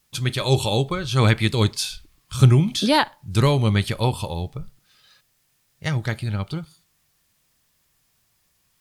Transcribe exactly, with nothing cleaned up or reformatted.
met je ogen open. Zo heb je het ooit genoemd. Ja. Dromen met je ogen open. Ja, hoe kijk je er nou op terug?